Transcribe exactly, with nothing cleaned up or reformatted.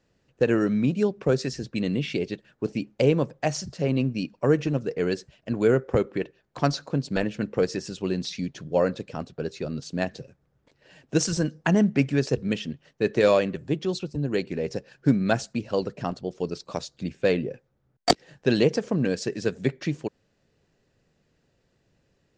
that a remedial process has been initiated with the aim of ascertaining the origin of the errors and, where appropriate, consequence management processes will ensue to warrant accountability on this matter. This is an unambiguous admission that there are individuals within the regulator who must be held accountable for this costly failure. The letter from NERSA is a victory for